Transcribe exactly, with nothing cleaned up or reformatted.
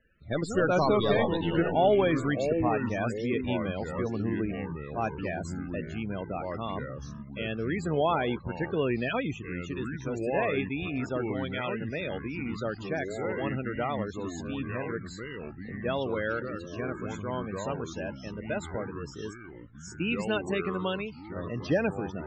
Hemisphere no, that's okay. Well, you can always reach the podcast via email, Spielman Hooley Podcast at gmail dot com. And the reason why, particularly now you should reach it, is because today these are going out in the mail. These are checks for one hundred dollars to Steve Hendricks in Delaware, to Jennifer Strong in Somerset. And the best part of this is Steve's not taking the money, and Jennifer's not